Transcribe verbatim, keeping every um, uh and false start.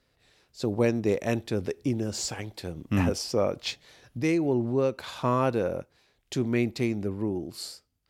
So when they enter the inner sanctum mm. as such, they will work harder to maintain the rules.